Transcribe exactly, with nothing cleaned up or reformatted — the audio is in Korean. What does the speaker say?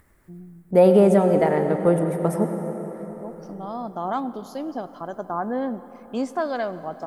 내 계정이다라는 걸 보여주고 싶어서. 그렇구나. 나랑도 쓰임새가 다르다. 나는 인스타그램은 맞아.